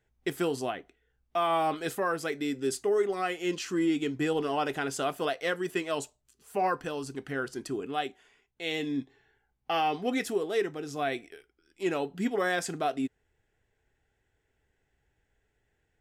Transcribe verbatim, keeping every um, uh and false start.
It feels like. Um, as far as like the, the storyline, intrigue, and build and all that kind of stuff, I feel like everything else far pales in comparison to it. Like, and um, we'll get to it later, but it's like, you know, people are asking about these